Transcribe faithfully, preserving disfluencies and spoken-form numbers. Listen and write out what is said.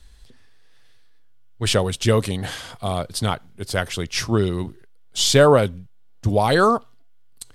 Wish I was joking. Uh, it's not. It's actually true. Sarah Dwyer